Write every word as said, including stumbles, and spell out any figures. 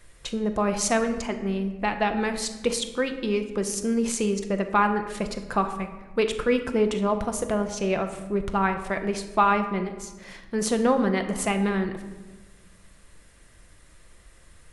watching the boy so intently that that most discreet youth was suddenly seized with a violent fit of coughing, which precluded all possibility of reply for at least five minutes, and Sir Norman at the same moment